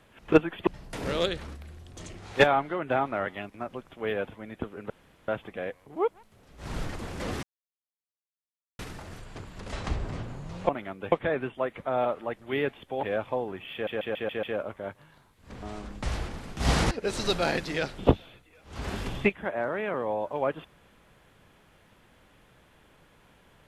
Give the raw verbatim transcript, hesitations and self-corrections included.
There's expl- Really? Yeah, I'm going down there again. That looks weird. We need to investigate. Whoop! Andy. Okay, there's like uh like weird sport here. Holy shit! Shit! Shit! Shit! Shit! shit. Okay. Um, this is a bad idea. Secret area or oh I just.